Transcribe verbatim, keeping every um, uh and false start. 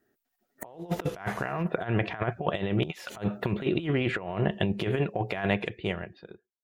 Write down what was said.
All of the backgrounds and mechanical enemies are completely redrawn and given organic appearances.